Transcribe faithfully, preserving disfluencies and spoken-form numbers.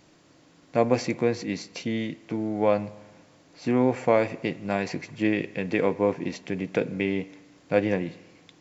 Number sequence IS T two one Zero five eight nine six J and Date of birth IS twenty Third May nineteen ninety